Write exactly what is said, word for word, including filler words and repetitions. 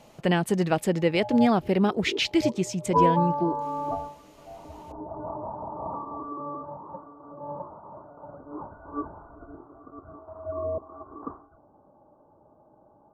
devatenáct set dvacet devět měla firma už čtyři tisíce dělníků.